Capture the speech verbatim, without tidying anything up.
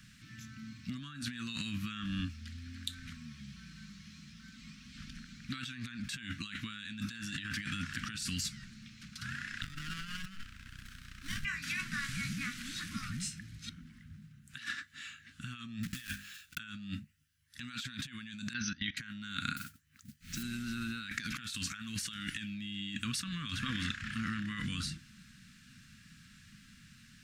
Reminds me a lot of um, Ratchet and Clank two, like where in the desert you have to get the, the crystals. um, yeah. Um, in Ratchet and Clank two, when you're in the desert, you can uh, get the crystals, and also in the there was somewhere else. Where was it? I don't remember where it was.